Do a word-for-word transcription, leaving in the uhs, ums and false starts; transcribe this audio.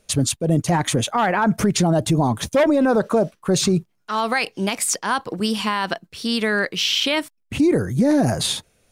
but in tax risk. All right, I'm preaching on that too long. Throw me another clip, Chrissy. All right, next up we have Peter Schiff. Peter, yes.